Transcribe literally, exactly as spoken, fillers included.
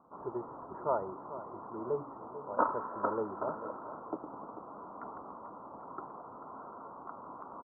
So this tray is released by pressing the lever.